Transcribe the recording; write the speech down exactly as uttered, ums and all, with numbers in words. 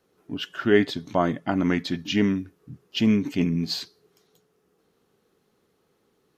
was created by animator Jim Jinkins.